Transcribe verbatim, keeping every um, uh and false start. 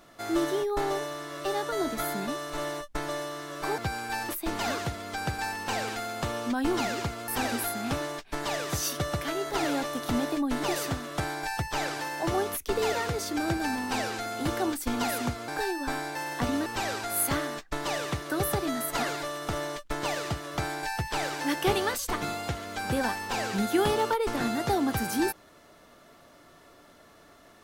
右を選ぶのですね。お、センター。迷う？そうですね。しっかりと迷って決めてもいいでしょう。思いつきで選んでしまうのもいいかもしれません。今回はありません。さあ、どうされますか？わかりました。では、右を選ばれたあなたを待つ人生